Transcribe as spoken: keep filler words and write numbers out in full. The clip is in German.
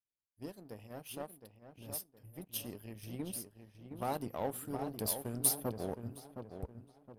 Während der Herrschaft des Vichy-Regimes war die Aufführung des Films verboten.